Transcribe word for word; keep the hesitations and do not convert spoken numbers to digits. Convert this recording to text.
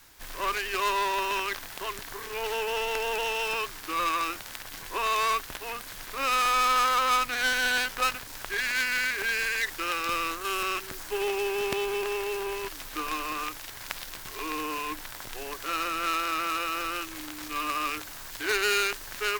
För jag som trodde att på skönheten dygden bodde, upp på henne det